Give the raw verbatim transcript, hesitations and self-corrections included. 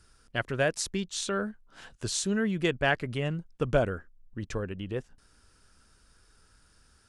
"After that speech, sir, the sooner you get back again, the better," retorted Edith.